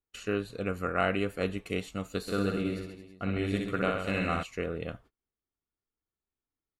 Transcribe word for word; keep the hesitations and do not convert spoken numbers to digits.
lectures at a variety of educational facilities on music production in Australia.